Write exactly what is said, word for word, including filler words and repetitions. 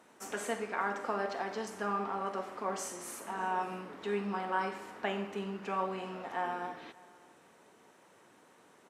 Specific art college, I just done a lot of courses um, during my life, painting, drawing. Uh,